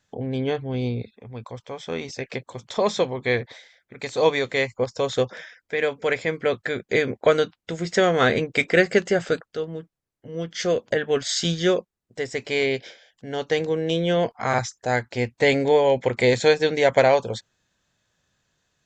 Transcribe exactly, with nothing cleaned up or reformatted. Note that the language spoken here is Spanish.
Un niño es muy, es muy costoso y sé que es costoso porque, porque es obvio que es costoso. Pero, por ejemplo, que, eh, cuando tú fuiste mamá, ¿en qué crees que te afectó mu- mucho el bolsillo desde que no tengo un niño hasta que tengo, porque eso es de un día para otro?